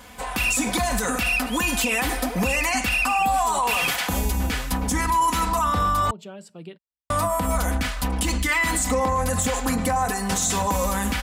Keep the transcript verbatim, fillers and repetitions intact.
Together, we can win it all. Dribble the ball. I apologize if I get. Kick and score, that's what we got in store.